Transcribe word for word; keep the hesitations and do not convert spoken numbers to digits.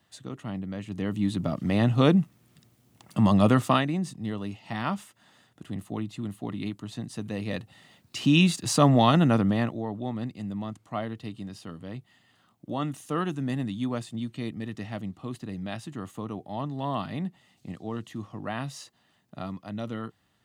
ago, trying to measure their views about manhood. Among other findings, nearly half, between forty-two and forty-eight percent, said they had teased someone, another man or woman, in the month prior to taking the survey. One-third of the men in the U S and U K admitted to having posted a message or a photo online in order to harass um, another